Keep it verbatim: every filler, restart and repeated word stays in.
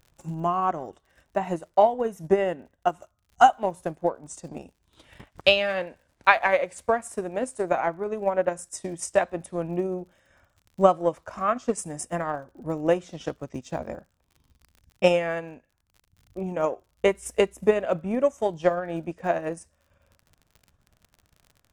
modeled, that has always been of utmost importance to me. And I, I expressed to the mister that I really wanted us to step into a new level of consciousness in our relationship with each other. And, you know, it's it's been a beautiful journey because